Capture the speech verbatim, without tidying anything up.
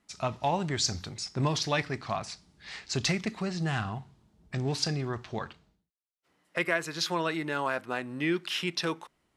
of all of your symptoms, the most likely cause. So take the quiz now, and we'll send you a report. Hey guys, I just want to let you know I have my new keto